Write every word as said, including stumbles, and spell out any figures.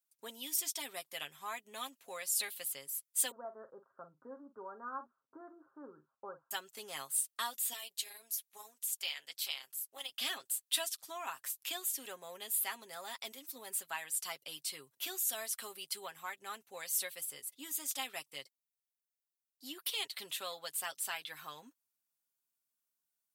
when use is directed on hard, non-porous surfaces. So whether it's from dirty doorknobs, dirty shoes, or something else, outside germs won't stand a chance. When it counts, trust Clorox. Kill Pseudomonas, Salmonella, and influenza virus type A two. Kill SARS-C o V two on hard, non-porous surfaces. Use as directed. You can't control what's outside your home.